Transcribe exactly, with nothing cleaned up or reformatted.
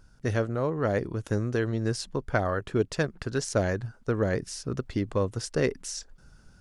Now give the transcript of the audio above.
They have no right within their municipal power to attempt to decide the rights of the people of the states.